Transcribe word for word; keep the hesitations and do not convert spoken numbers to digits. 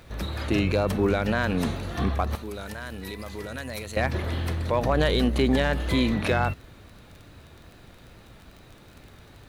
tiga bulanan, empat bulanan, lima bulanan ya guys ya. Pokoknya intinya tiga